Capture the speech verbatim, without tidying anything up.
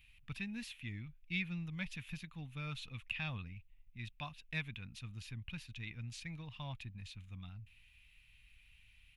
But in this view, even the metaphysical verse of Cowley is but evidence of the simplicity and single-heartedness of the man.